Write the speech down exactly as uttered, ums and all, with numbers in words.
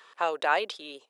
How died he?